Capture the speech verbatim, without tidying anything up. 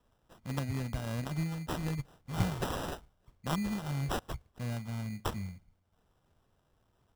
whenever you're about and everyone said, yes. Then you asked, but I'm going to.